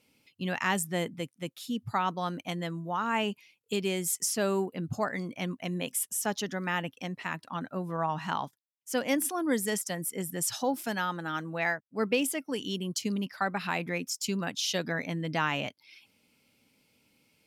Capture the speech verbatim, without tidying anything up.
you know, as the the the key problem, and then why it is so important and, and makes such a dramatic impact on overall health. So insulin resistance is this whole phenomenon where we're basically eating too many carbohydrates, too much sugar in the diet.